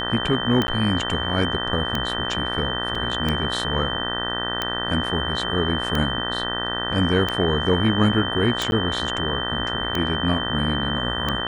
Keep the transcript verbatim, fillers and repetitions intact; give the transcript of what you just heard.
He took no pains to hide the preference which he felt for his native soil and for his early friends, and therefore, though he rendered great services to our country, he did not reign in our hearts.